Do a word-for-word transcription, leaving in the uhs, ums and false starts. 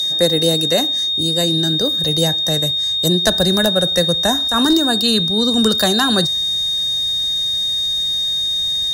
ರೆಡಿಯಾಗಿದೆ. ಈಗ ಇನ್ನೊಂದು ರೆಡಿ ಆಗ್ತಾ ಇದೆ. ಎಂತ ಪರಿಮಳ ಬರುತ್ತೆ ಗೊತ್ತಾ? ಸಾಮಾನ್ಯವಾಗಿ ಬೂದುಗುಂಬಳಕಾಯಿನ